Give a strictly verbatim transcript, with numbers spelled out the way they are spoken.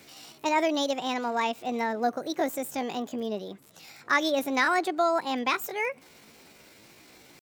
and other native animal life in the local ecosystem and community. Augie is a knowledgeable ambassador